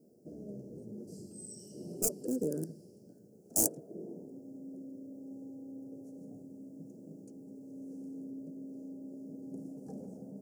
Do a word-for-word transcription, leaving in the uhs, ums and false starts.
Oh, there they are.